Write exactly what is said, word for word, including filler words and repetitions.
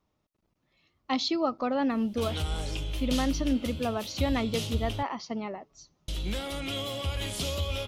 Així ho acorden ambdues parts, firmant-se en triple versió en el lloc i data assenyalats.